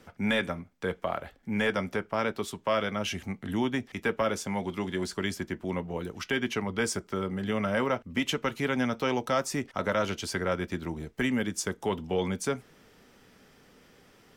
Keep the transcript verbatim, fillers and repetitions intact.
Ne dam te pare. Ne dam te pare, to su pare naših ljudi i te pare se mogu drugdje iskoristiti puno bolje. Uštedit ćemo deset milijuna eura, bit će parkiranje na toj lokaciji, a garaža će se graditi drugdje. Primjerice kod bolnice,